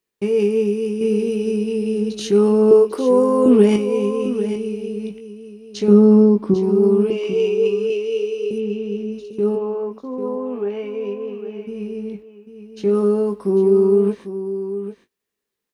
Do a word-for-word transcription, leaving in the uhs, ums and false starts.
Chokure, chokure, chokure, chokure.